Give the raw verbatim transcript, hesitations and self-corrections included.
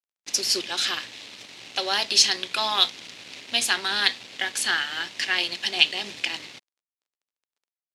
สุดๆแล้วค่ะแต่ว่าดิฉันก็ไม่สามารถรักษาใครในแผนกได้เหมือนกัน